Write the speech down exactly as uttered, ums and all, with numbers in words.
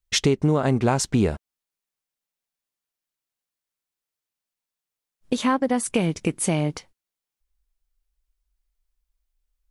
Steht nur ein Glas Bier. Ich habe das Geld gezählt.